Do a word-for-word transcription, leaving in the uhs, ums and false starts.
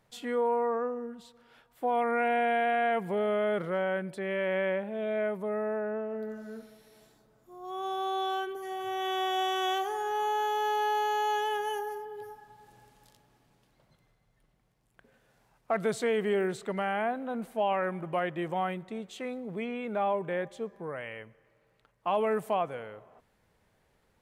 yours forever and ever. At the Savior's command, informed by divine teaching, we now dare to pray. Our Father,